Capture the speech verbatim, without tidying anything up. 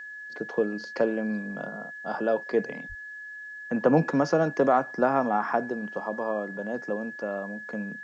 تدخل تكلم آه، اهلها وكده يعني. انت ممكن مثلا تبعت لها مع حد من صحابها البنات، لو انت ممكن